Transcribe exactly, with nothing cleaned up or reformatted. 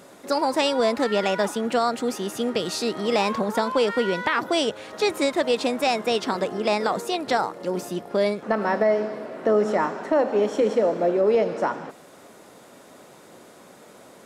总统蔡英文特别来到新庄，出席新北市宜兰同乡会会员大会，致辞特别称赞在场的宜兰老县长游锡堃。那么要多谢，特别谢谢我们游院长。